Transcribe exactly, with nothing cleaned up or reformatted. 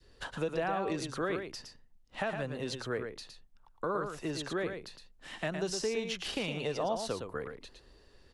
The Tao is great, heaven is great, earth is great, and the sage king is also great.